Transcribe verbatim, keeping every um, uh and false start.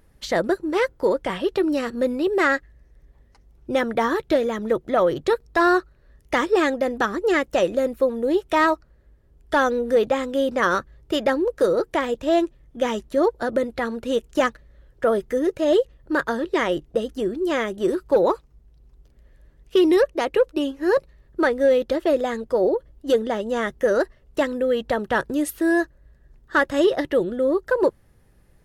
sợ mất mát của cải trong nhà mình ấy mà. Năm đó trời làm lụt lội rất to, cả làng đành bỏ nhà chạy lên vùng núi cao. Còn người đa nghi nọ thì đóng cửa cài then, gài chốt ở bên trong thiệt chặt, rồi cứ thế mà ở lại để giữ nhà giữ của. Khi nước đã rút đi hết, mọi người trở về làng cũ, dựng lại nhà cửa, chăn nuôi trồng trọt như xưa. Họ thấy ở ruộng lúa có một